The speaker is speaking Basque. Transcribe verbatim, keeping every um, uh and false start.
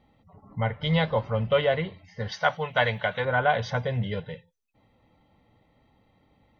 Markinako frontoiari zesta puntaren katedrala esaten diote.